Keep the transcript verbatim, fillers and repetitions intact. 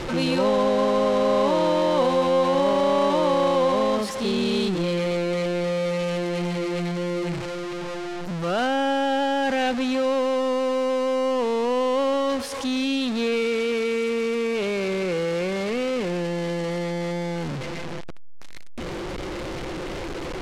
Воробьевские, Воробьевские,